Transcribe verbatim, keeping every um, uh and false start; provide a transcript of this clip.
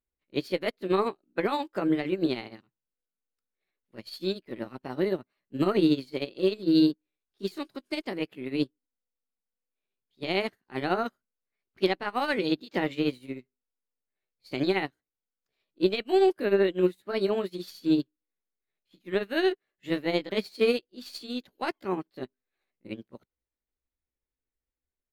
et ses vêtements blancs comme la lumière. Voici que leur apparurent Moïse et Élie, qui s'entretenaient avec lui. Pierre, alors, prit la parole et dit à Jésus, « Seigneur, il est bon que nous soyons ici. Si tu le veux, je vais dresser ici trois tentes, une pour